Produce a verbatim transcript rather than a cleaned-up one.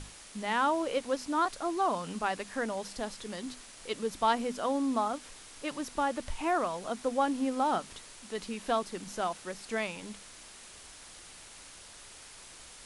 Now it was not alone by the colonel's testament, it was by his own love, it was by the peril of the one he loved, that he felt himself restrained.